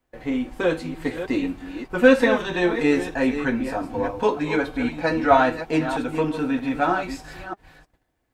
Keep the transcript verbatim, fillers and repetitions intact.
P thirty fifteen. The first thing I'm going to do is a print sample. I'll put the U S B pen drive into the front of the device.